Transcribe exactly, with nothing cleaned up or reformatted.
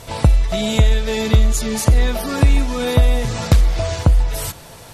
The evidence is everywhere.